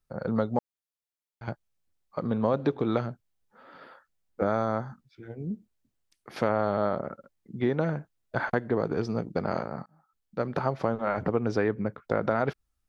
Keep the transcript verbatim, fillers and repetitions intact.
المجموعة من المواد دي كلها. ف فاهمني؟ فجينا: يا حاج بعد إذنك، ده أنا ده امتحان فاينل، اعتبرني زي ابنك بتاع ده، أنا عارف